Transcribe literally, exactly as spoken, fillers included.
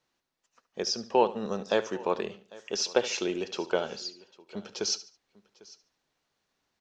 It's important that everybody, especially little guys, can participate.